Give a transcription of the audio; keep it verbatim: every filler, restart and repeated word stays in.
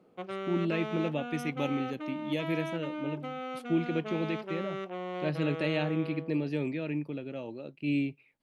school life मतलब वापस एक बार मिल जाती या फिर ऐसा मतलब स्कूल के बच्चों को देखते हैं ना, तो ऐसा लगता है यार इनके कितने मज़े होंगे और इनको लग रहा होगा कि